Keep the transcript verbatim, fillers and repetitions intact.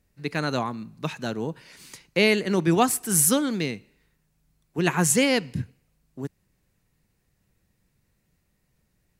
بكندا وعم بحضره، قال إنه بوسط الظلمة والعذاب